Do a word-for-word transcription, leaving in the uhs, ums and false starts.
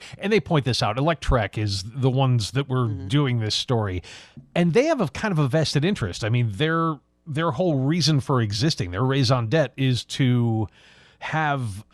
And they point this out. Electrek is the ones that were mm-hmm. doing this story. And they have a kind of a vested interest. I mean, their their whole reason for existing, their raison d'etre, is to have